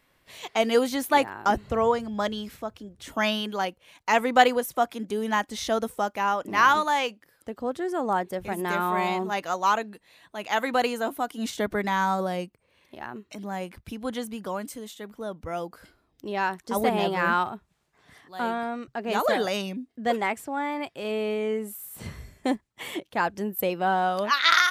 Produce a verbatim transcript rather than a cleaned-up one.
And it was just like yeah. a throwing money fucking train. Like everybody was fucking doing that to show the fuck out. Yeah. Now like the culture is a lot different now. Different. Like a lot of like everybody's a fucking stripper now. Like yeah, and like people just be going to the strip club broke. Yeah, just to hang never. out. Like, um, okay, y'all so are lame. The next one is Captain Sabo. Ah!